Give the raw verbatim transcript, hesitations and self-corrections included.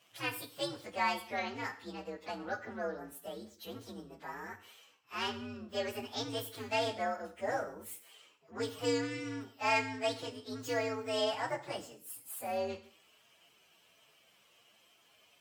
classic thing for guys growing up. You know, they were playing rock and roll on stage, drinking in the bar, and there was an endless conveyor belt of girls with whom um, they could enjoy all their other pleasures. So